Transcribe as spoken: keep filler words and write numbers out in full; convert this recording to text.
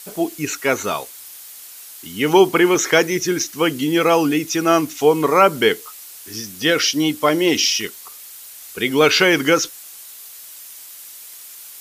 и сказал: «Его превосходительство генерал-лейтенант фон Раббек, здешний помещик, приглашает госп...